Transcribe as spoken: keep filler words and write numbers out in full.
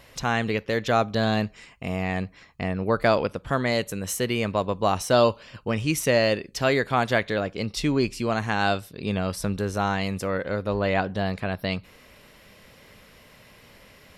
time to get their job done and and work out with the permits and the city and blah blah blah. So when he said tell your contractor like in two weeks you want to have, you know, some designs or, or the layout done kind of thing,